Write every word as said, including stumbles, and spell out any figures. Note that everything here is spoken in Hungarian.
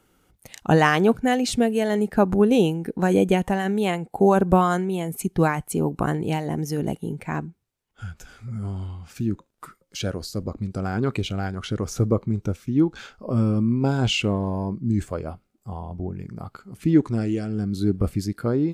A lányoknál is megjelenik a bullying, vagy egyáltalán milyen korban, milyen szituációkban jellemző leginkább? Hát a fiúk se rosszabbak, mint a lányok, és a lányok se rosszabbak, mint a fiúk. Más a műfaja a bullyingnak. A fiúknál jellemzőbb a fizikai,